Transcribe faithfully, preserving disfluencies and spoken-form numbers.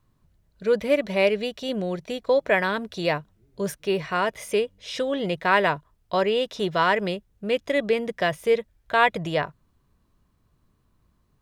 रुधिर भैरवी की मूर्ति को प्रणाम किया, उसके हाथ से शूल निकाला, और एक ही वार में, मित्रबिंद का सिर, काट दिया।